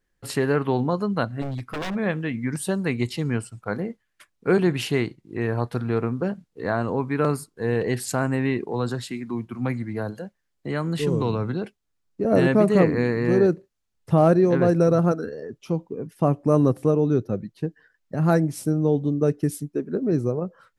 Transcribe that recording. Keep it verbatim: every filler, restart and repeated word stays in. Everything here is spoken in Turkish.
şeyler de olmadığından hem yıkılamıyor hem de yürüsen de geçemiyorsun kaleyi. Öyle bir şey e, hatırlıyorum ben. Yani o biraz e, efsanevi olacak şekilde uydurma gibi geldi. E, yanlışım da Doğru. olabilir. Yani E, bir de kankam böyle e, tarihi evet olaylara hani çok farklı anlatılar oluyor tabii ki. Ya hangisinin olduğunu da kesinlikle bilemeyiz ama